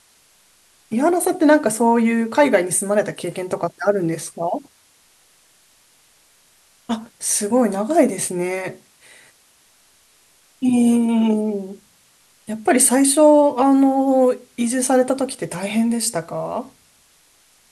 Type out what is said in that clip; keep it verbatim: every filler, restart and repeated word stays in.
井原さんってなんかそういう海外に住まれた経験とかってあるんですか？あ、すごい長いですね。えー、やっぱり最初、あの、移住された時って大変でしたか？